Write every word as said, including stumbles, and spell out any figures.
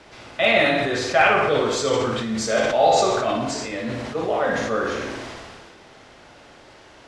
And this Caterpillar Silver Gene set also comes in the large version.